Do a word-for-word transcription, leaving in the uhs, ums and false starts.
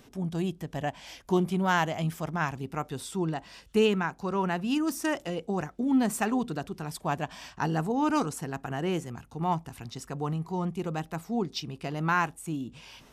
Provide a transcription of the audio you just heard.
punto it per continuare a informarvi proprio sul tema coronavirus. Eh, ora un saluto da tutta la squadra al lavoro: Rossella Panarese, Marco Motta, Francesca Buoninconti, Roberta Fulci, Michele Marzi